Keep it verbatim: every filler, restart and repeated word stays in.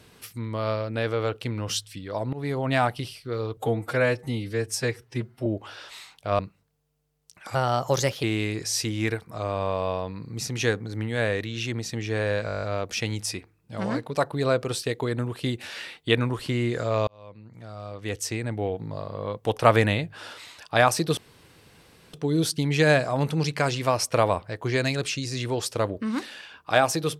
ne ve velkém množství. Jo. A mluví o nějakých uh, konkrétních věcech typu uh, Uh, ořechy, sýr, uh, myslím, že zmiňuje rýži, myslím, že uh, pšenici. Jo? Mm-hmm. Jako takovýhle prostě jako jednoduchý, jednoduchý uh, uh, věci nebo uh, potraviny. A já si to spojuju s tím, že, a on tomu říká živá strava, jakože je nejlepší jíst živou stravu. Mm-hmm. A já si to